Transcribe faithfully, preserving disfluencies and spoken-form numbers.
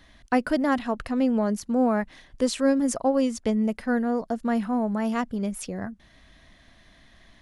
I could not help coming once more. This room has always been the kernel of my home, my happiness here.